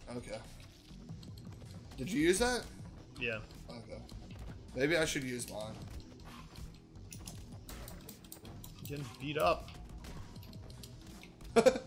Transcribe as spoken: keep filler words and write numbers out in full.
Okay. Did you use that? Yeah. Okay. Maybe I should use mine. Getting beat up.